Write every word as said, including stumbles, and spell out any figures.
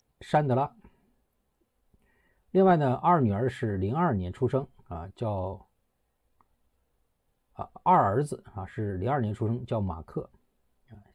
山德拉。另外呢，二女儿是零二年出生啊，叫啊二儿子啊是零二年出生，叫马克啊，